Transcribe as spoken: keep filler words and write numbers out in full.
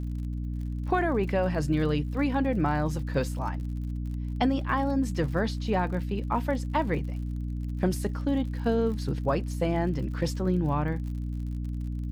Puerto Rico has nearly three hundred miles of coastline, and the island's diverse geography offers everything from secluded coves with white sand and crystalline water